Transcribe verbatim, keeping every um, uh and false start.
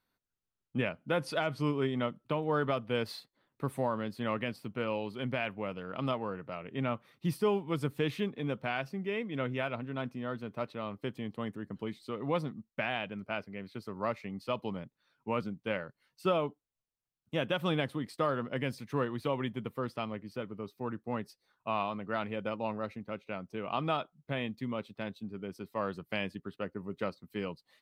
Yeah, that's absolutely, you know, don't worry about this performance, you know, against the Bills in bad weather. I'm not worried about it. You know, he still was efficient in the passing game. You know, he had one hundred nineteen yards and a touchdown, fifteen and twenty-three completion. So it wasn't bad in the passing game. It's just a rushing supplement wasn't there. So, yeah, definitely next week start him against Detroit. We saw what he did the first time, like you said, with those forty points uh, on the ground. He had that long rushing touchdown, too. I'm not paying too much attention to this as far as a fantasy perspective with Justin Fields.